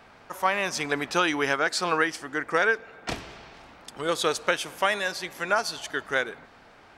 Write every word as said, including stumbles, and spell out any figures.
Financing, let me tell you, we have excellent rates for good credit. We also have special financing for not such good credit.